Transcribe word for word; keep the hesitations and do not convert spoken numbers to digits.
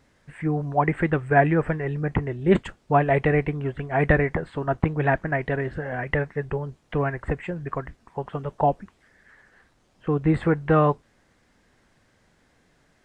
if you modify the value of an element in a list while iterating using iterator, so nothing will happen. Iterator, iterator don't throw an exception because it works on the copy. So these were the